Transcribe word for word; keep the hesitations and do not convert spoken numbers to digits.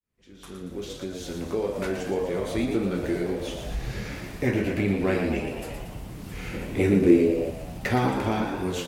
And whiskers and God knows what else, even the girls, and it had been raining, and the car park was